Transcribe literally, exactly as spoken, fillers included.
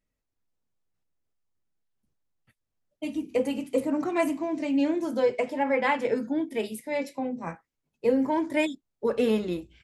Tem que- Eu tenho que, é que eu nunca mais encontrei nenhum dos dois. É que, na verdade, eu encontrei, isso que eu ia te contar. Eu encontrei o- ele.